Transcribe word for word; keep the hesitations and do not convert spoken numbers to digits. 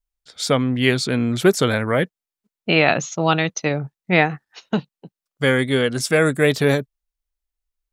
some years in Switzerland, right? Yes, one or two. Yeah. Very good. It's very great to